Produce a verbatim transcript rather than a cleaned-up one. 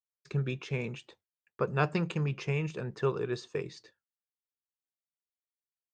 can be changed, but nothing can be changed until it is faced.